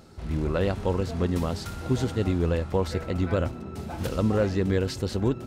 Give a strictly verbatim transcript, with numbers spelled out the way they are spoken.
di wilayah Polres Banyumas, khususnya di wilayah Polsek Aji Barang. Dalam razia miras tersebut,